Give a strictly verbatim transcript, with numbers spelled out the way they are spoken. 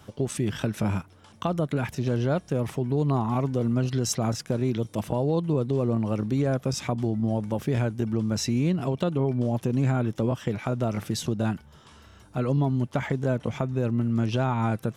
الوقوف خلفها. قادة الاحتجاجات يرفضون عرض المجلس العسكري للتفاوض، ودول غربية تسحب موظفيها الدبلوماسيين أو تدعو مواطنيها لتوخي الحذر في السودان. الأمم المتحدة تحذر من مجاعة